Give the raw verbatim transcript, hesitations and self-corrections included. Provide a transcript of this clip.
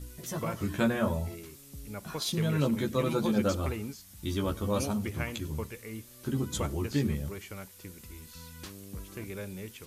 정말 불편해요. 십 년을 넘게 떨어져 지내다가 이제 와 돌아와 사는 것도 웃기고, 그리고 저 올빼미예요.